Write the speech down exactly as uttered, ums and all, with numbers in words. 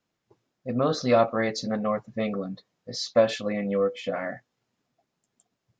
It mostly operates in the north of England, especially in Yorkshire.